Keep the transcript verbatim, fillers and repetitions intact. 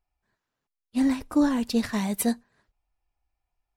原来孤儿这孩子